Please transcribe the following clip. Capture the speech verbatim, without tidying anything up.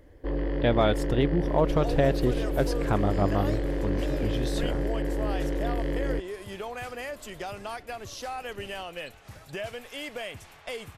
Er war als Drehbuchautor tätig, als Kameramann und Regisseur.